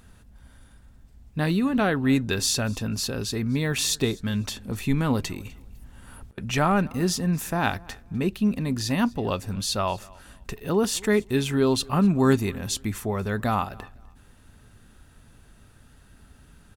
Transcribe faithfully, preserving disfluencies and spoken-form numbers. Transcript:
Now you and I read this sentence as a mere statement of humility, but John is in fact making an example of himself to illustrate Israel's unworthiness before their God.